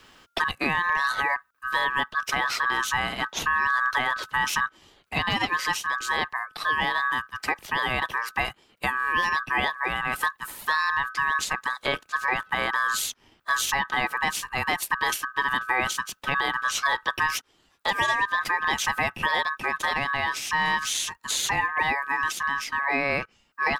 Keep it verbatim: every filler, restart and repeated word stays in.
The replication is a true undead person. Anything resistant saber, creating the detect failure enters by irrelevant anything the fun of doing something activate betas. The sandpaper, that's, that's the best bit of advice that's came out of the slide because every other event terminates if I played and printed in the saves, so rare the listeners are